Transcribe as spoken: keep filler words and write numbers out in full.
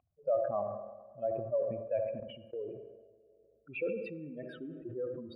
dot com, and I can help make that connection for you. Be sure to tune in next week to hear from